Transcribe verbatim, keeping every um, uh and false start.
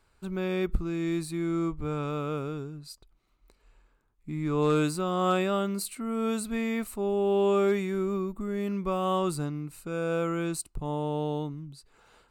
may please you best. Your Zion strews before you green boughs and fairest palms,